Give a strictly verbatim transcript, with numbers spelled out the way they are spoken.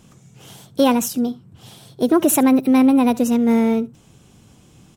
et à l'assumer. Et donc ça m'amène à la deuxième, euh,